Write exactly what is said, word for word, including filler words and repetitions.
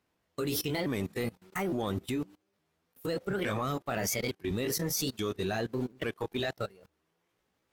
Originalmente, I Want You fue programado para ser el primer sencillo del álbum recopilatorio.